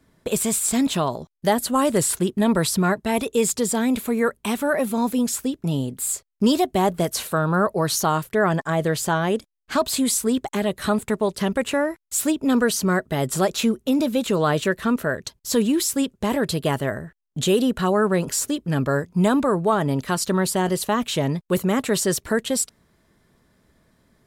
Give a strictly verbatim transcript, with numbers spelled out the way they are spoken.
is essential. That's why the Sleep Number Smart Bed is designed for your ever-evolving sleep needs. Need a bed that's firmer or softer on either side? Helps you sleep at a comfortable temperature? Sleep Number Smart Beds let you individualize your comfort, so you sleep better together. J D Power ranks Sleep Number number one in customer satisfaction with mattresses purchased